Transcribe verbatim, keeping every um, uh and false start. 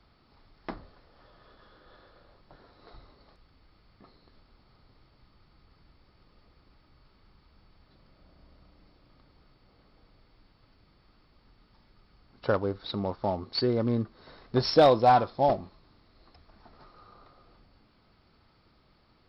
Try to wait for some more foam. See, I mean, this cell's out of foam.